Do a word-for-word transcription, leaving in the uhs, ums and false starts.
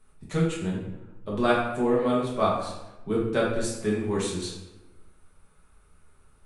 The coachman, a black form on his box, whipped up his thin horses.